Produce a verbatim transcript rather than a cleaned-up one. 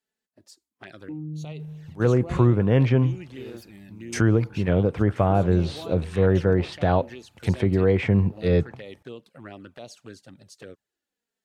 That's my other site. Really proven engine. Truly, you know, that three point five is a very, very stout configuration. It built around the best wisdom and stoke.